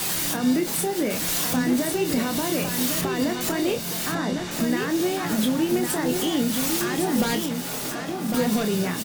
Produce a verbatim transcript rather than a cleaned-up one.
अमृतसर रे पंजाबी ढाबा रे पालक पनीर और नान रे जुड़ी मेसाल इन आरो बाद रहरिया।